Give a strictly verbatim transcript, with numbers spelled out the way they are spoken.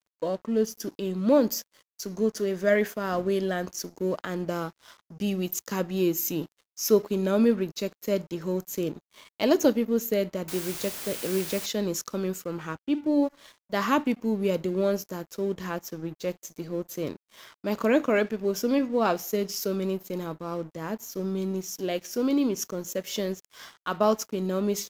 or close to a month to go to a very far away land to go and uh, be with Kabiyesi. So Queen Naomi rejected the whole thing. A lot of people said that the rejected rejection is coming from her people, that her people were the ones that told her to reject the whole thing. My correct correct people, so many people have said so many things about that, so many like so many misconceptions about Queen Naomi's